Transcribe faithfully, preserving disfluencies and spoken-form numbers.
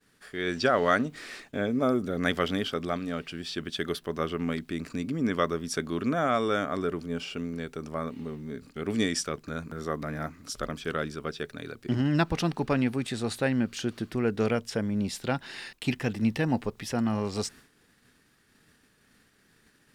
działań. No, najważniejsza dla mnie oczywiście bycie gospodarzem mojej pięknej gminy Wadowice Górne, ale, ale również te dwa równie istotne zadania staram się realizować jak najlepiej. Na początku, panie wójcie, zostańmy przy tytule doradca ministra. Kilka dni temu podpisano zostało